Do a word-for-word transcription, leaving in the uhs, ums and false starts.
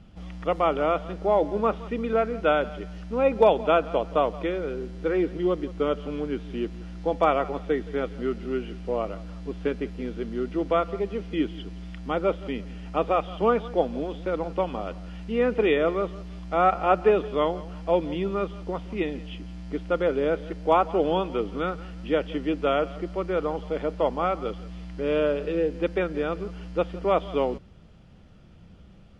trabalhassem com alguma similaridade. Não é igualdade total, porque três mil habitantes no município, comparar com seiscentos mil de Juiz de Fora, os cento e quinze mil de Ubá, fica difícil. Mas, assim, as ações comuns serão tomadas. E, entre elas, a adesão ao Minas Consciente, que estabelece quatro ondas, né, de atividades que poderão ser retomadas é, é, dependendo da situação.